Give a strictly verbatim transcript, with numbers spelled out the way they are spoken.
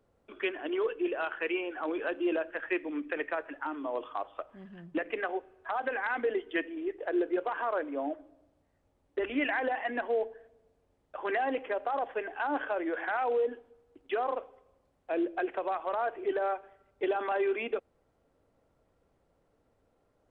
يمكن أن يؤذي الآخرين أو يؤدي إلى تخريب الممتلكات العامة والخاصة. لكنه هذا العامل الجديد الذي ظهر اليوم دليل على أنه هنالك طرف آخر يحاول جر التظاهرات إلى إلى ما يريده